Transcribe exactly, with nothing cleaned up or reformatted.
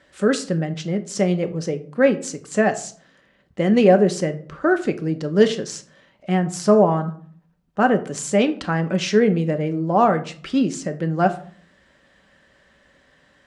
first to mention it, saying it was a great success. Then the other said perfectly delicious, and so on, but at the same time assuring me that a large piece had been left